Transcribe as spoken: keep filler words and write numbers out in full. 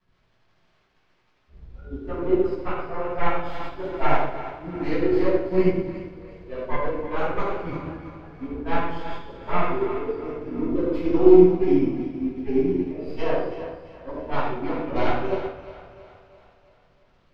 Então, legislação está sustentável. Um deles é o CLIP, que é o papel claro aqui. E o dado sustentável, o presidente Lula tirou o I P I. O I P I é certo, é um carro de entrada.